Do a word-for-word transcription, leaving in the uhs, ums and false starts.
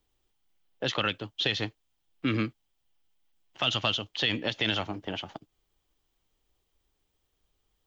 Es correcto, sí, sí. Ujú. Falso, falso. Sí, es, tienes razón, tienes razón.